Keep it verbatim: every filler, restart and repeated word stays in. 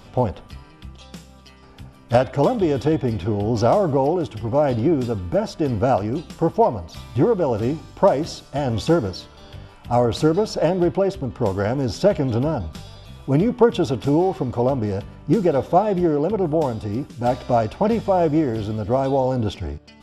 point. At Columbia Taping Tools, our goal is to provide you the best in value, performance, durability, price, and service. Our service and replacement program is second to none. When you purchase a tool from Columbia, you get a five-year limited warranty backed by twenty-five years in the drywall industry.